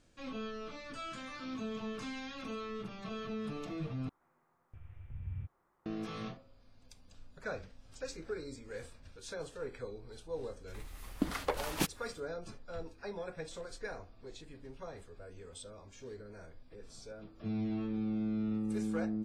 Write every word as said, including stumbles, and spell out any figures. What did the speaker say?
Okay, it's actually a pretty easy riff, but sounds very cool and it's well worth learning. Um, it's based around um, A minor pentatonic scale, which if you've been playing for about a year or so, I'm sure you're going to know. It's um, fifth fret,